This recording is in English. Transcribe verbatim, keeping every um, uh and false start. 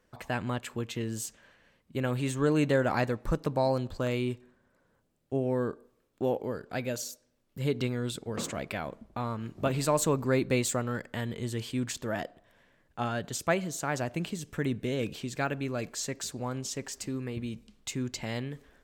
that much, which is, you know, he's really there to either put the ball in play or, well, or I guess hit dingers or strike out. Um, but he's also a great base runner and is a huge threat. Uh, despite his size, I think he's pretty big. He's got to be like six one, six two, maybe two ten.